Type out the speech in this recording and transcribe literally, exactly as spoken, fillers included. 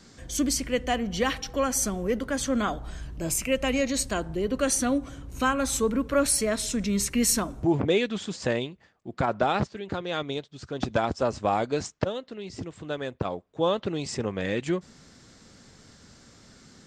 Subsecretário de Articulação Educacional da Secretaria de Estado da Educação, fala sobre o processo de inscrição. Por meio do SUSEM, o cadastro e encaminhamento dos candidatos às vagas, tanto no ensino fundamental quanto no ensino médio,